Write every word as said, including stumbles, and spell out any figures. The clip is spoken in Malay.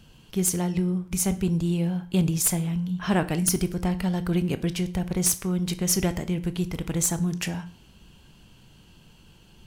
Dia selalu di samping dia yang disayangi. Harap kalian sudi putarkan lagu Ringgit Berjuta pada Spoon jika sudah takdir begitu daripada samudra.